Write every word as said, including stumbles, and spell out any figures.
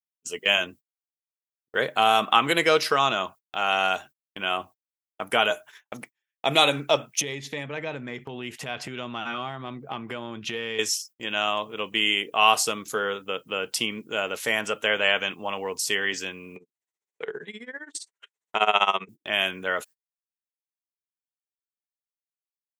again. Great. Um, I'm gonna go Toronto. Uh, you know, I've got a. I've, I'm not a, a Jays fan, but I got a maple leaf tattooed on my arm. I'm I'm going Jays. You know, it'll be awesome for the the team, uh, the fans up there. They haven't won a World Series in thirty years, um, and they're a